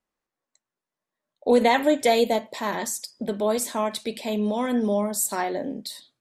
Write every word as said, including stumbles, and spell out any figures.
With every day that passed, the boy's heart became more and more silent.